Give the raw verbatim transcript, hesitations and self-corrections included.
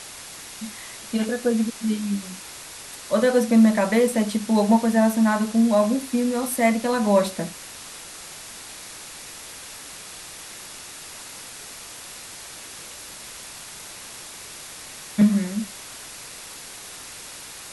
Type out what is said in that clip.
E outra coisa que, outra coisa que vem na minha cabeça é, tipo, alguma coisa relacionada com algum filme ou série que ela gosta. Uhum.